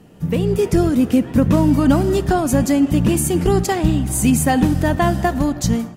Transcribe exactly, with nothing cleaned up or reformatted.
Venditori che propongono ogni cosa, gente che si incrocia e si saluta ad alta voce.